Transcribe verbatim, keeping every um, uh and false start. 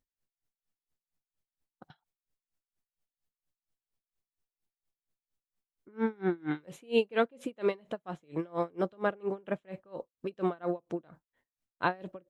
Mm, sí, creo que sí, también está fácil, no no tomar ningún refresco y tomar agua pura. A ver, porque